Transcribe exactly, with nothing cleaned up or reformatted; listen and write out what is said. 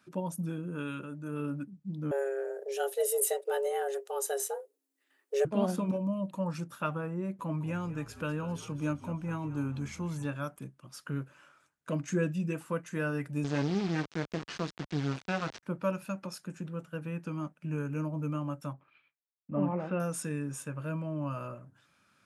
Je pense de, heu, de de Heu, je réfléchis de cette manière, je pense à ça. Je je pense pense au moment quand je travaillais, combien d'expériences ou bien combien de de choses j'ai ratées. Parce que, comme tu as dit, des fois, tu es avec des amis, il y a tu as quelque chose que tu veux faire et tu peux pas le faire parce que tu dois te réveiller demain le le lendemain matin. Donc voilà. ça, c'est c'est vraiment, heu